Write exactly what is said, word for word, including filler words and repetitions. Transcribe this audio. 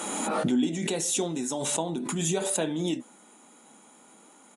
de l'éducation des enfants de plusieurs familles.